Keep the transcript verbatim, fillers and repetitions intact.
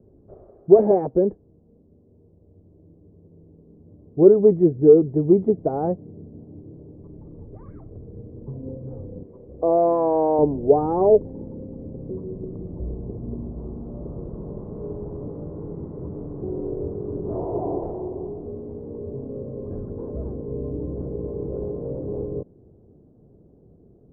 What happened? What did we just do? Did we just die? Um, wow.